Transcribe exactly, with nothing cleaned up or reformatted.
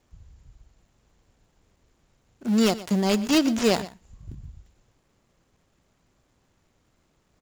Нет, ты найди где.